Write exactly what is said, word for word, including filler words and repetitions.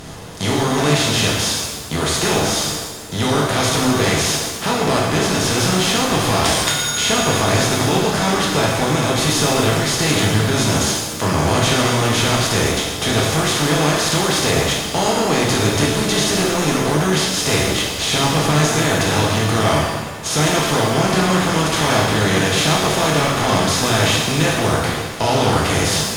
your relationships, your skills, your customer base. How about businesses on Shopify? Shopify is the global commerce platform that helps you sell at every stage of your business. From the launch your online shop stage, to the first real-life store stage, all the way to the did we just did a million orders stage. Shopify's there to help you grow. Sign up for a one dollar per month trial period at shopify dot com slash network, all lowercase.